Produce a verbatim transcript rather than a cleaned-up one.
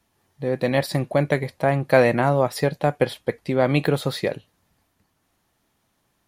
Debe tenerse en cuenta que está encadenado a cierta perspectiva micro-social.